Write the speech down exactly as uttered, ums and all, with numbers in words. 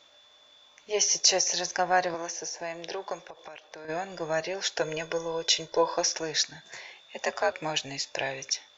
Я сейчас разговаривала со своим другом по порту, и он говорил, что мне было очень плохо слышно. Это как можно исправить?